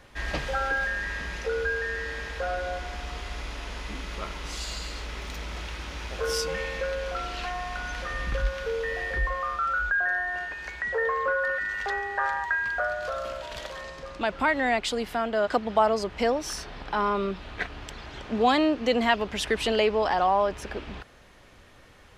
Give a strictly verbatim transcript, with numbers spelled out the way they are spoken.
Let's see. My partner actually found a couple bottles of pills. Um, one didn't have a prescription label at all. It's a